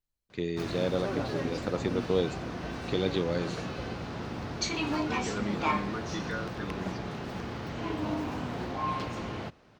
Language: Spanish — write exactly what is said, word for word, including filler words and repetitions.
que ella era la que podría estar haciendo todo esto. ¿Qué la llevó a eso? Porque la, mi- la misma chica hace lo mismo.